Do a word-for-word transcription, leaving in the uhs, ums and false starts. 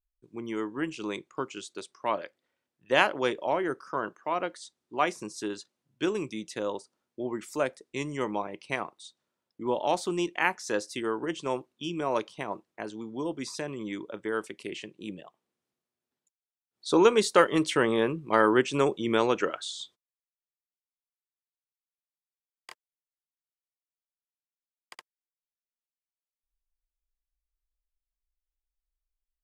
when you originally purchased this product. That way, all your current products, licenses, billing details will reflect in your My Accounts. You will also need access to your original email account, as we will be sending you a verification email. So let me start entering in my original email address.